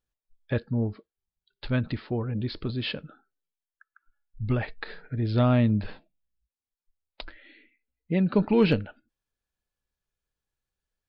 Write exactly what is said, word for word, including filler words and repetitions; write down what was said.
at move twenty-four in this position. Black resigned. In conclusion,